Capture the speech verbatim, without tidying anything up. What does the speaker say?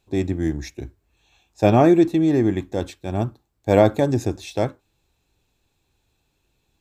yedi büyümüştü. Sanayi üretimiyle birlikte açıklanan perakende satışlar